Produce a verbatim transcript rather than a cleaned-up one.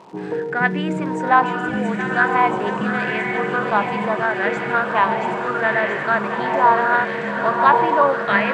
काफ़ी सिलसिला शुरू हो चुका है, लेकिन एयरपोर्ट पर काफ़ी ज़्यादा रश था, फ्लाइट बहुत ज़्यादा रुका नहीं जा रहा और काफ़ी लोग आए